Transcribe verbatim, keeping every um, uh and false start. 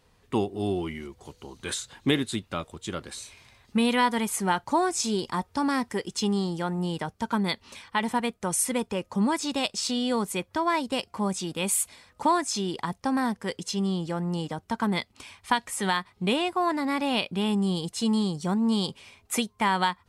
ということです。メールツイッターこちらです。メールアドレスはコージーアットマーク いちにーよんにードットコム、 アルファベットすべて小文字で シーオーゼットワイ でコージーです。コージーアットマーク いちにーよんにードットコム、 ファックスは ゼロごーななゼロ ゼロにーいちにーよんにー、ツイッターは